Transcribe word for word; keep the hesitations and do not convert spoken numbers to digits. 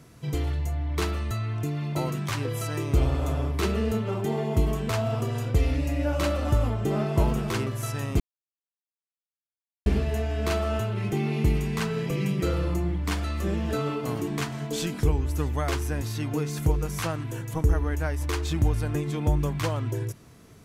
All the kids sing. All the kids sing. She closed her eyes and she wished for the sun from paradise. She was an angel on the run.